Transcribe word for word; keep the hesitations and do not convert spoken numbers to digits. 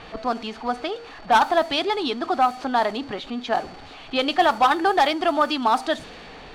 ప్రభుత్వం తీసుకువస్తే దాతల పేర్లను ఎందుకు దాస్తున్నారని ప్రశ్నించారు. ఎన్నికల బాండ్లో నరేంద్ర మోదీ మాస్టర్స్